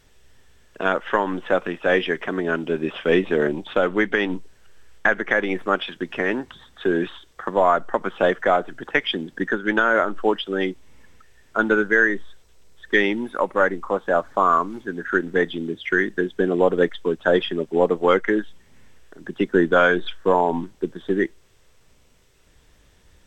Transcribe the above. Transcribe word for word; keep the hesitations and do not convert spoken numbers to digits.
uh, from Southeast Asia coming under this visa. And so we've been advocating as much as we can to provide proper safeguards and protections, because we know, unfortunately, under the various schemes operating across our farms in the fruit and veg industry, there's been a lot of exploitation of a lot of workers, and particularly those from the Pacific.